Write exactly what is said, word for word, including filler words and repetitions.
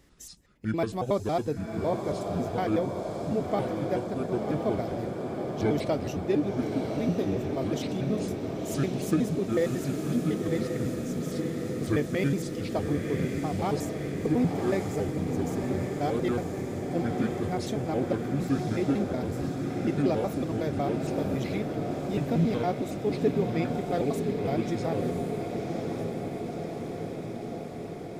Em mais uma rodada de trocas com Israel como parte da temporária. Já os Estados Unidos, trinta e nove palestinos, sendo seis mulheres e trinta e três crianças. Os reféns que estavam em poder de Hamas foram entregues à Polícia Securitária, Comitê Internacional da Cruz Vermelha em Gaza, e de lá foram levados para o Egito e encaminhados posteriormente para hospitais de Israel.